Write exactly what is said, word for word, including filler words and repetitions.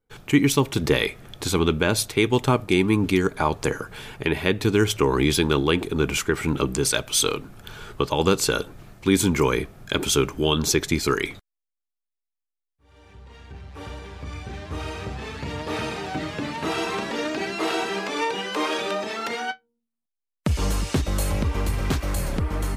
Treat yourself today to some of the best tabletop gaming gear out there and head to their store using the link in the description of this episode. With all that said, please enjoy episode one sixty-three.